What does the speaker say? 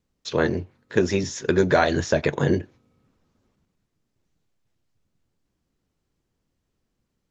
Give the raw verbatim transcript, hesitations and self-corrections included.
one because he's a good guy in the second one.